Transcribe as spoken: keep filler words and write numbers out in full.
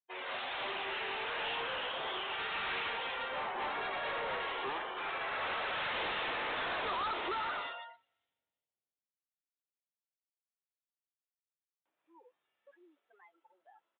Du, bringst du, mein Bruder.